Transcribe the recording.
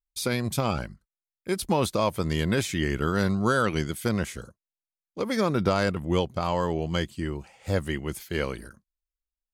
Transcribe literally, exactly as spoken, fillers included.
same time. It's most often the initiator and rarely the finisher. Living on a diet of willpower will make you heavy with failure.